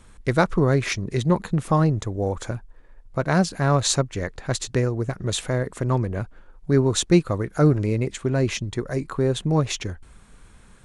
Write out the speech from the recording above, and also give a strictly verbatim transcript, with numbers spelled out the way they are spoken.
Evaporation is not confined to water, but as our subject has to deal with atmospheric phenomena, we will speak of it only in its relation to aqueous moisture.